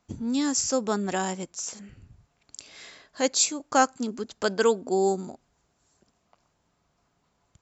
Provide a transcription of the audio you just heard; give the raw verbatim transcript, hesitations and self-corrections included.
не особо нравится. Хочу как-нибудь по-другому.